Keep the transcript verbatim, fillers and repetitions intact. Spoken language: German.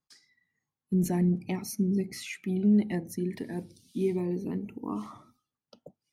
In seinen ersten sechs Spielen erzielte er jeweils ein Tor.